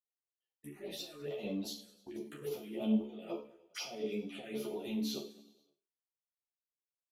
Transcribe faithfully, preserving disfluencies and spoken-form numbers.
Aggressive lambs will grow young willow, trading playful insult.